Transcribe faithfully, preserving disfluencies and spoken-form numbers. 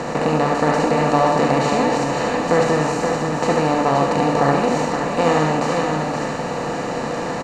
female for us to be involved in issues versus to be involved in parties. And